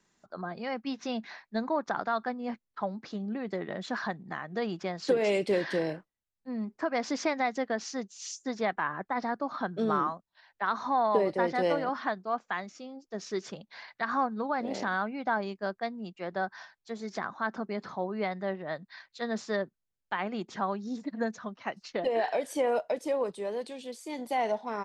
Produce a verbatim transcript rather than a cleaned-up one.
的嘛，因为毕竟能够找到跟你同频率的人是很难的一件事对情。对对，嗯，特别是现在这个世世界吧，大家都很嗯，忙，然后对大家都有对对很多烦心的事情，然后如果你想对，要遇到一个跟你觉得就是讲话特别投缘的人，真的是百里挑一的那种感觉。对，而且而且我觉得就是现在的话。